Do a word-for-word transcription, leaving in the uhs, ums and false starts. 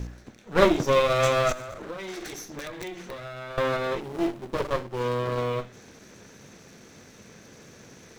why is uh why is Maldives uh in need because of the